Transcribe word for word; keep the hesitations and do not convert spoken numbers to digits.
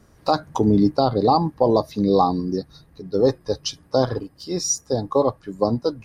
Attacco militare lampo alla Finlandia, che dovette accettare richieste ancora più vantaggiose